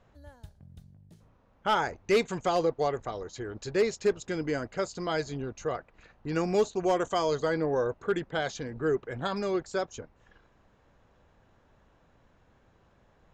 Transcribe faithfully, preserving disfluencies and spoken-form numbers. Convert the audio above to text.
Hi, Dave from Fouled Up Waterfowlers here, and today's tip is going to be on customizing your truck. You know, most of the waterfowlers I know are a pretty passionate group, and I'm no exception.